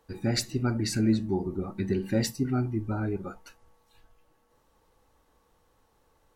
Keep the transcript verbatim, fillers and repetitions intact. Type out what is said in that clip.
del Festival di Salisburgo e del Festival di Bayreuth.